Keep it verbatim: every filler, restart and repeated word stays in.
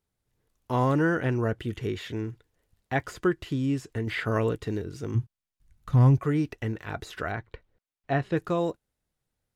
honor and reputation, expertise and charlatanism, concrete and abstract, ethical